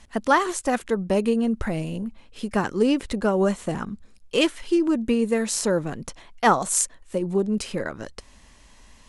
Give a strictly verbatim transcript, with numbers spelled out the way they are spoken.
At last, after begging and praying, he got leave to go with them, if he would be their servant, else they wouldn't hear of it.